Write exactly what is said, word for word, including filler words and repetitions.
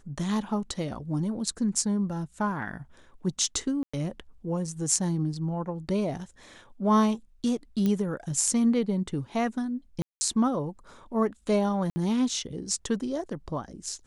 That hotel, when it was consumed by fire, which to it was the same as mortal death, why, it either ascended into heaven in smoke, or it fell in ashes to the other place.